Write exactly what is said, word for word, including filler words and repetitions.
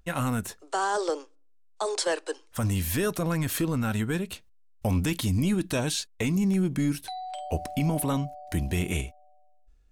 je aan het Balen, Antwerpen. Van die veel te lange file naar je werk? Ontdek je nieuwe thuis en je nieuwe buurt op imovlan punt be.